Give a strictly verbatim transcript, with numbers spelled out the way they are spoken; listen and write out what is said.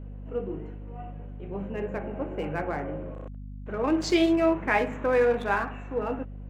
produto. E vou finalizar com vocês, aguardem. Prontinho, cá estou eu já suando.